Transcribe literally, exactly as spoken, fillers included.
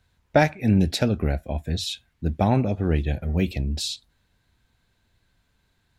Back in the telegraph office, the bound operator awakens.